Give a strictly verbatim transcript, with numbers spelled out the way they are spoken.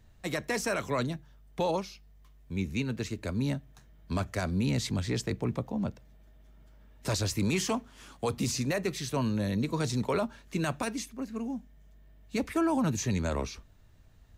Για τέσσερα χρόνια, πώς, μη δίνοντας και καμία, μα καμία σημασία στα υπόλοιπα κόμματα. Θα σας θυμίσω ότι η συνέντευξη στον Νίκο Χατζηνικολάου την απάντηση του Πρωθυπουργού. Για ποιο λόγο να τους ενημερώσω?